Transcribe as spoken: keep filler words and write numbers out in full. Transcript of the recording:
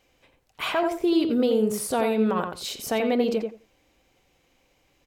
Healthy means so much, so many different